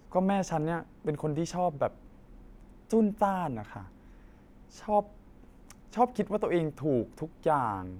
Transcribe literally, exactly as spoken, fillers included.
ก็แม่ฉันเนี่ยเป็นคนที่ชอบแบบจุ้นจ้านนะคะชอบชอบคิดว่าตัวเองถูกทุกอย่าง